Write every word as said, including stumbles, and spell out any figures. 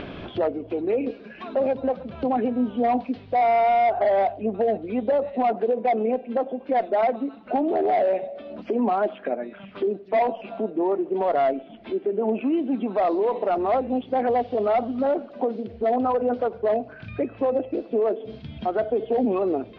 C L T Meio, é o reflexo de uma religião que está é, envolvida com o agregamento da sociedade como ela é, sem máscaras, sem falsos pudores e morais. Entendeu? O juízo de valor, para nós, não está relacionado na condição, na orientação sexual das pessoas, mas a pessoa humana.